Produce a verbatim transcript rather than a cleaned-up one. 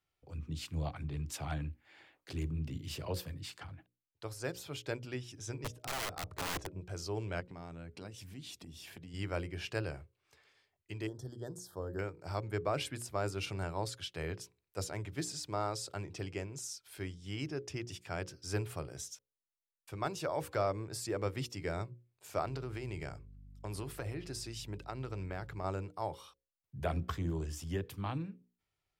und nicht nur an den Zahlen kleben, die ich auswendig kann. Doch selbstverständlich sind nicht alle abgeleiteten Personenmerkmale gleich wichtig für die jeweilige Stelle. In der Intelligenzfolge haben wir beispielsweise schon herausgestellt, dass ein gewisses Maß an Intelligenz für jede Tätigkeit sinnvoll ist. Für manche Aufgaben ist sie aber wichtiger, für andere weniger. Und so verhält es sich mit anderen Merkmalen auch. Dann priorisiert man